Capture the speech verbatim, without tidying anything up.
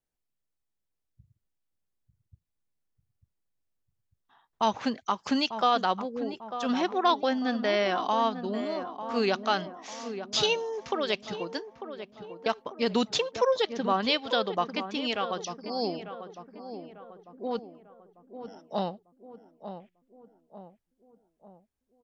아 그 아 그니까 나보고 좀 해 보라고 했는데 아 너무 그 약간 팀 프로젝트거든? 약 "야 너 팀 프로젝트 많이 해 보자. 너 마케팅이라 가지고." 어 어. 어.